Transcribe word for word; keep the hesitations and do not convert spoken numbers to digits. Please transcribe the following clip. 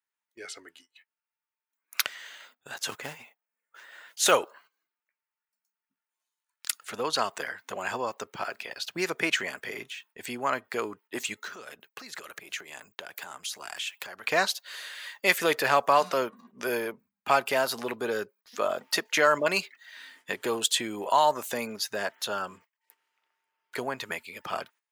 Yes, I'm a geek. That's okay. So, for those out there that want to help out the podcast, we have a Patreon page. If you want to go, if you could, please go to patreon.com slash kybercast. If you'd like to help out the, the podcast, a little bit of uh, tip jar money, it goes to all the things that um, go into making a pod,